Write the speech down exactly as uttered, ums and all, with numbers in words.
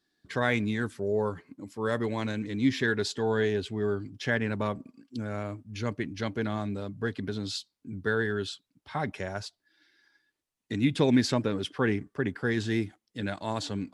trying year for for everyone. And, and you shared a story as we were chatting about uh, jumping jumping on the Breaking Business Barriers podcast. And you told me something that was pretty, pretty crazy in an awesome,